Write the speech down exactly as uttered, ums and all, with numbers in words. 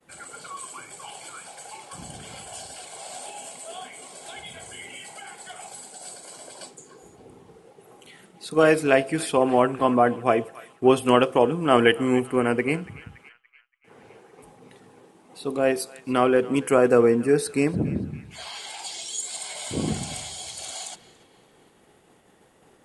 So guys, like you saw, Modern Combat five was not a problem. Now let me move to another game. So guys, now let me try the Avengers game.